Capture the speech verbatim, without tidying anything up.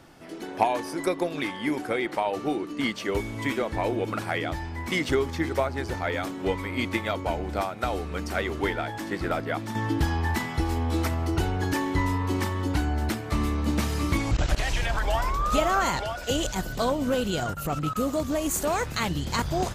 跑十个公里又可以保护地球，最重要保护我们的海洋。地球七十八%是海洋，我们一定要保护它，那我们才有未来。谢谢大家。Get our app, A F O Radio, from the Google Play Store and the Apple